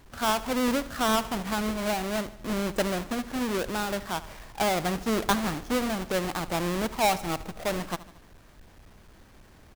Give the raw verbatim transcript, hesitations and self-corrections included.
ค่ะพอดีลูกค้าของทางโรงแรมเนี่ยมีจำนวนค่อนข้างเยอะมากเลยค่ะเออบางทีอาหารที่โรงแรมเจนอาจจะมีไม่พอสำหรับทุกคนนะคะ